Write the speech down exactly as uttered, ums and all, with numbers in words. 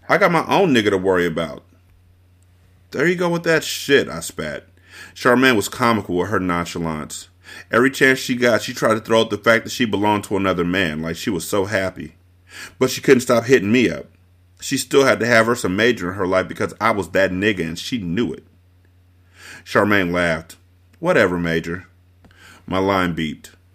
I got my own nigga to worry about. There you go with that shit, I spat. Charmaine was comical with her nonchalance. Every chance she got, she tried to throw out the fact that she belonged to another man, like she was so happy. But she couldn't stop hitting me up. She still had to have her some major in her life because I was that nigga and she knew it. Charmaine laughed. Whatever, Major. My line beeped.